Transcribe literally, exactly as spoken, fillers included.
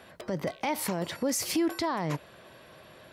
but the effort was futile.